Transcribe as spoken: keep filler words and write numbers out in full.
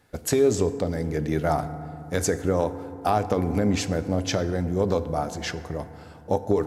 Célzottan engedi rá ezekre az általunk nem ismert nagyságrendű adatbázisokra, akkor